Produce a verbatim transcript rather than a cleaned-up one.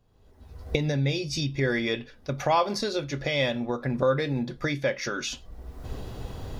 In the Meiji period, the provinces of Japan were converted into prefectures.